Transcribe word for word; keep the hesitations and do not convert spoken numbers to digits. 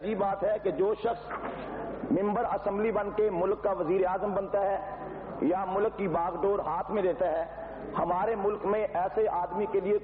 ये बात है कि जो शख्स मिंबर असेंबली बन के मुल्क का वजीर आजम बनता है या मुल्क की बागडोर हाथ में देता है, हमारे मुल्क में ऐसे आदमी के लिए